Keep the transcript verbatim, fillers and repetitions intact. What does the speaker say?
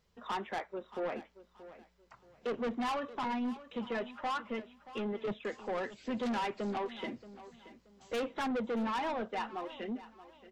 contract was void. It was now assigned to Judge Crockett in the district court, who denied the motion. Based on the denial of that motion,